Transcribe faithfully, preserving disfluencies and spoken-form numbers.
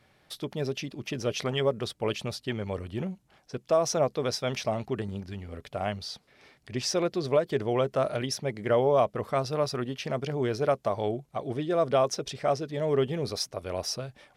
Postupně začít učit začleňovat do společnosti mimo rodinu? Zeptá se na to ve svém článku deník The New York Times. Když se letos v létě dvouletá Alice McGrawová procházela s rodiči na břehu jezera Tahou a uviděla v dálce přicházet jinou rodinu, zastavila se,